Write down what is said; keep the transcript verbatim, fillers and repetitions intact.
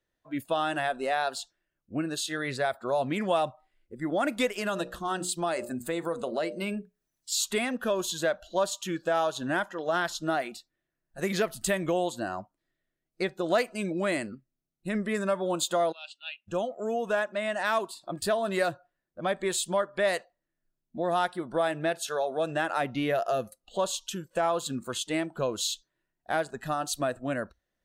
I'll be fine. I have the Avs winning the series after all. Meanwhile, if you want to get in on the Conn Smythe in favor of the Lightning, Stamkos is at plus two thousand. And after last night, I think he's up to ten goals now. If the Lightning win, him being the number one star last night, don't rule that man out. I'm telling you, that might be a smart bet. More hockey with Brian Metzer. I'll run that idea of plus two thousand for Stamkos as the Conn Smythe winner.